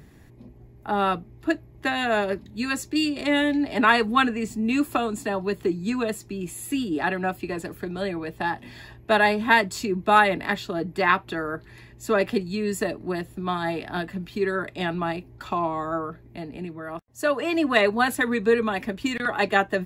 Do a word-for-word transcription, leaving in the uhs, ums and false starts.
uh, put the U S B in, and I have one of these new phones now with the U S B C. I don't know if you guys are familiar with that, but I had to buy an actual adapter so I could use it with my uh, computer and my car and anywhere else. So anyway, once I rebooted my computer, I got the